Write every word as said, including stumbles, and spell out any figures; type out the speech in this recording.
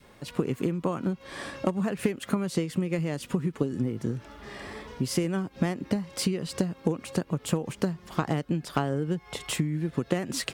på F M-båndet og på halvfems komma seks megahertz på hybridnettet. Vi sender mandag, tirsdag, onsdag og torsdag fra atten tredive til tyve på dansk